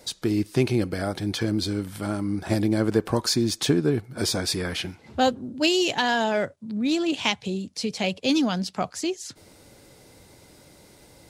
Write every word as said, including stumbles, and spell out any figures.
be thinking about in terms of um, handing over their proxies to the association? Well, we are really happy to take anyone's proxies.